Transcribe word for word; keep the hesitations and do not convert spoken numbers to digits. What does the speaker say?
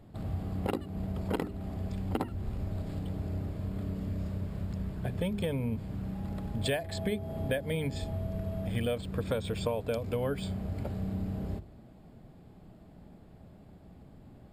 I think in Jack speak, that means he loves Professor Salt outdoors.